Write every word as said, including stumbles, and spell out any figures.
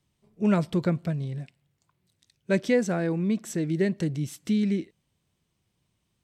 un alto campanile. La chiesa è un mix evidente di stili